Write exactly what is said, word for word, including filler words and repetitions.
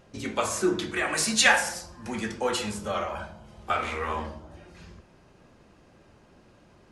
Идите по ссылке прямо сейчас. Будет очень здорово. Поржем.